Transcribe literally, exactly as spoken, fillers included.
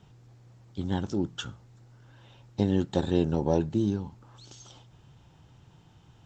y Narducho en el terreno baldío